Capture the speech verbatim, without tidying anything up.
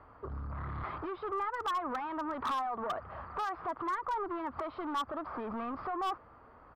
You should never buy randomly piled wood. First, that's not going to be an efficient method of seasoning, so most